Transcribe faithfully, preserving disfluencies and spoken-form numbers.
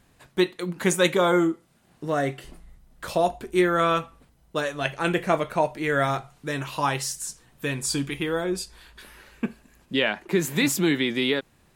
But because they go like cop era, like like undercover cop era, then heists, then superheroes. Yeah, because this movie, the uh,